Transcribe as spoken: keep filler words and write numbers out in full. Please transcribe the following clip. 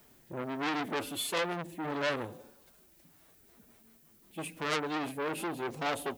We'll be reading verses seven through eleven. Just prior to these verses, the Apostle